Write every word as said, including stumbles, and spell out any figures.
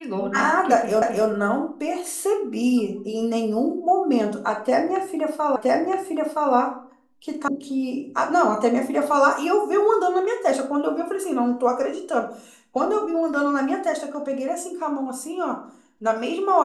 Ligou, né? Que Nada, eu, eu não percebi em nenhum momento, até minha filha falar, até minha filha falar que tá que. Ah, não, até minha filha falar e eu vi um andando na minha testa. Quando eu vi, eu falei assim, não, não tô acreditando. Quando eu vi um andando na minha testa, que eu peguei ele assim com a mão assim, ó, na mesma